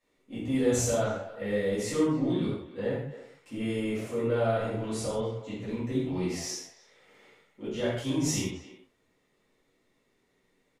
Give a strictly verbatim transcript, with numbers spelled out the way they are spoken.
e ter essa, é, esse orgulho, né, que foi na Revolução de trinta e dois, no dia quinze